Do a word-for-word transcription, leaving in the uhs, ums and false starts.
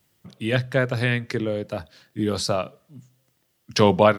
iäkkäitä henkilöitä, jossa Joe